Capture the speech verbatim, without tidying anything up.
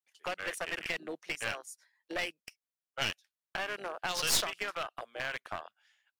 God bless America and no place yeah. else. Like, right. I don't know. I was so speaking shocked. About America,